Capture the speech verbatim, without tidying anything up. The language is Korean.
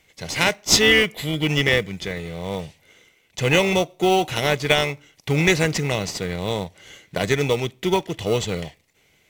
자, 사칠구구 님의 문자예요. 저녁 먹고 강아지랑 동네 산책 나왔어요. 낮에는 너무 뜨겁고 더워서요.